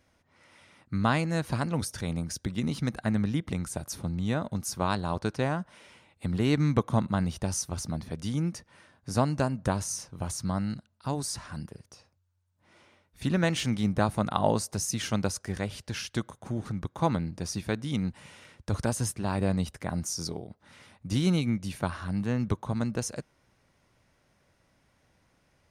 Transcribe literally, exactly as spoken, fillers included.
Meine Verhandlungstrainings beginne ich mit einem Lieblingssatz von mir, und zwar lautet er: Im Leben bekommt man nicht das, was man verdient, sondern das, was man aushandelt. Viele Menschen gehen davon aus, dass sie schon das gerechte Stück Kuchen bekommen, das sie verdienen. Doch das ist leider nicht ganz so. Diejenigen, die verhandeln, bekommen das